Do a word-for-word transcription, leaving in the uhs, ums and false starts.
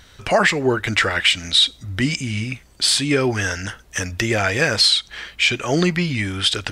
Partial word contractions B E, C O N, and D I S should only be used at the